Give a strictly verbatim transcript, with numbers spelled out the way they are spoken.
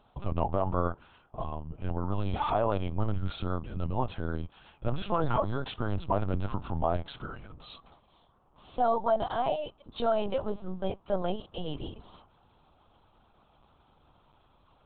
of November, um, and we're really highlighting women who served in the military. And I'm just wondering how your experience might have been different from my experience. So when I joined, it was late, the late eighties.